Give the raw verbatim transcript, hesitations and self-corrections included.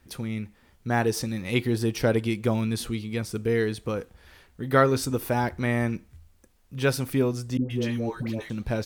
between Madison and Akers they try to get going this week against the Bears. But regardless of the fact, man, Justin Fields, D J Moore in the pass